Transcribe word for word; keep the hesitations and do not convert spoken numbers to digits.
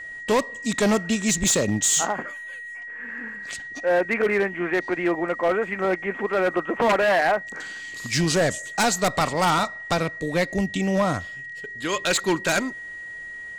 Tot i que no et diguis Vicenç. Ah. Uh, digue-li a en Josep que digui alguna cosa, si no d'aquí ens fotrà de tots a fora, eh? Josep, has de parlar per poder continuar. Jo, escoltant,